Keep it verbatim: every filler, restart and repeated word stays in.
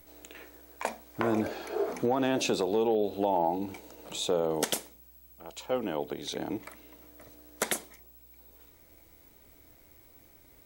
And then one inch is a little long, so I toenail these in.